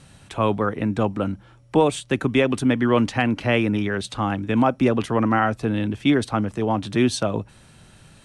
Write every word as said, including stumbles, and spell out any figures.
October in Dublin. But they could be able to maybe run ten K in a year's time. They might be able to run a marathon in a few years' time if they want to do so.